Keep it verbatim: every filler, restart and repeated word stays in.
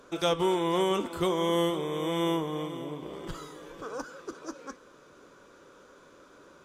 قبول کن